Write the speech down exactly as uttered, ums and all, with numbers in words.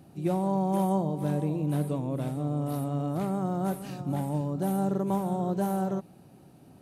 یاوری ندارد. مادر مادر